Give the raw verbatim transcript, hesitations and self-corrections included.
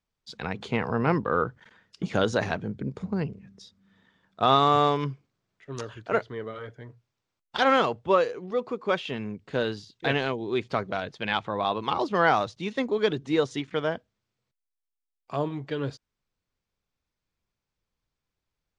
and I can't remember because I haven't been playing it. Um, I don't remember if you texted me about anything. I don't know, but real quick question, because yeah. I know we've talked about it. It's been out for a while, but Miles Morales, do you think we'll get a D L C for that? I'm gonna.